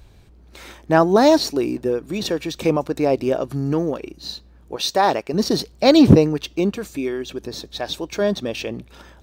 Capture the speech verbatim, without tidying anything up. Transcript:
Now lastly, the researchers came up with the idea of noise, or static, and this is anything which interferes with a successful transmission